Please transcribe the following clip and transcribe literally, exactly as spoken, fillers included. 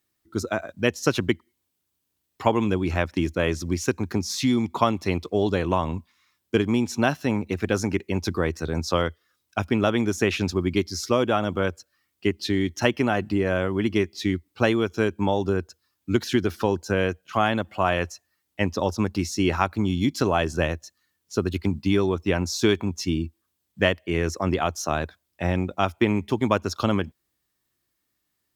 because uh, that's such a big problem that we have these days. We sit and consume content all day long, but it means nothing if it doesn't get integrated. And so I've been loving the sessions where we get to slow down a bit, get to take an idea, really get to play with it, mold it, look through the filter, try and apply it, and to ultimately see how can you utilize that so that you can deal with the uncertainty that is on the outside. And I've been talking about this kind of